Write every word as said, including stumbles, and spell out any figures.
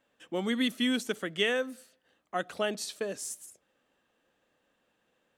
when we refuse to forgive, are clenched fists.